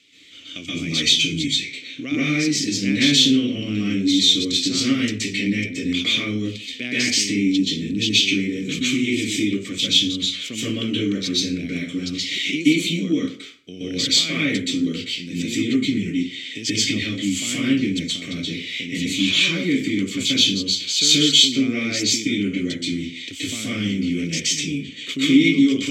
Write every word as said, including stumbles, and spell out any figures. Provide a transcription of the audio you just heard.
of Maestro Music. Rise is a national online resource designed to connect and empower backstage and administrative and creative theater professionals from underrepresented backgrounds. If you work or aspire to work in the theater community, this can help you find your next project. And if you hire theater professionals, search the Rise Theater Directory to find your next team. Create your